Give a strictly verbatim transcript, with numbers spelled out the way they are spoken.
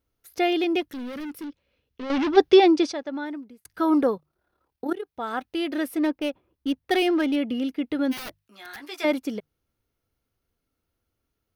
സ്റ്റൈലിന്റെ ക്ലിയറൻസിൽ എഴുപത്തിയഞ്ച് ശതമാനം ഡിസ്കൗണ്ടോ! ഒരു പാർട്ടി ഡ്രസ്സിനൊക്കെ ഇത്രയും വലിയ ഡീൽ കിട്ടുമെന്ന് ഞാൻ വിചാരിച്ചില്ല.